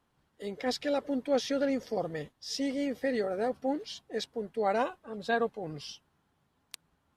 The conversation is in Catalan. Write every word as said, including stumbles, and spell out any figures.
En cas que la puntuació de l'informe sigui inferior a deu punts, es puntuarà amb zero punts.